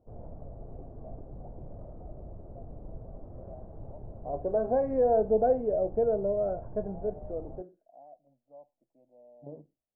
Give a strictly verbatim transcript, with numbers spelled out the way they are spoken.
هتبقى زي دبي او كده اللي هو حكايه الفيرتشوال وكده. اه بالظبط كده.